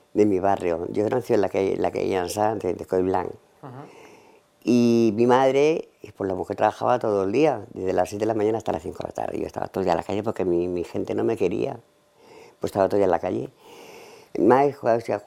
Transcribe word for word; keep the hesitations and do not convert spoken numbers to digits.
de mi barrio. Yo nací en la calle, la calle Ansá, en Coll Blanc. Uh-huh. Y mi madre, pues la mujer trabajaba todo el día, desde las seis de la mañana hasta las cinco de la tarde. Yo estaba todo el día en la calle porque mi, mi gente no me quería. Pues estaba todo el día en la calle. Mi madre jugaba,